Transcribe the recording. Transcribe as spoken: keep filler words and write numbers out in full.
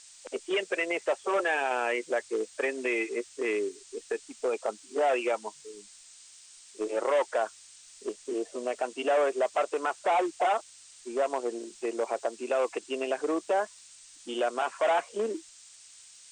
que siempre en esa zona es la que desprende ese, ese tipo de cantidad, digamos, de, de roca. Este, es un acantilado, es la parte más alta, digamos, de, de los acantilados que tienen las grutas, y la más frágil,